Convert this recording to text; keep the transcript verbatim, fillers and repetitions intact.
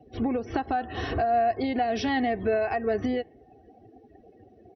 السفر إلى جانب الوزير